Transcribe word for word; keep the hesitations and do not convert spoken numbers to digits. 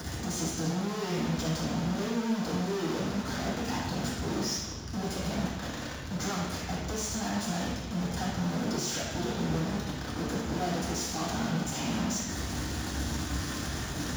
This is the million gentleman, million delirium, cried the captain of police. Look at him, drunk at this time of night in the company of a disreputable woman, with the blood of his father on his hands.